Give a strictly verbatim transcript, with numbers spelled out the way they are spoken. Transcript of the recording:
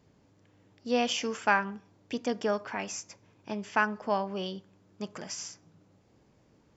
Ye Shufang Peter Gilchrist and Fang Kuo Wei Nicholas